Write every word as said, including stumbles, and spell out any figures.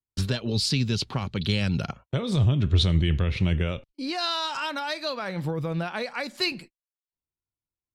that will see this propaganda. That was one hundred percent the impression I got. Yeah, I don't know. I go back and forth on that. I, I think